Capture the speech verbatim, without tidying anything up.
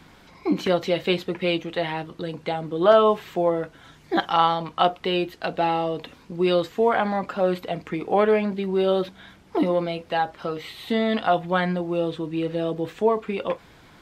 and T L T I Facebook page, which I have linked down below for um, updates about wheels for Emerald Coast and pre-ordering the wheels. We will make that post soon of when the wheels will be available for pre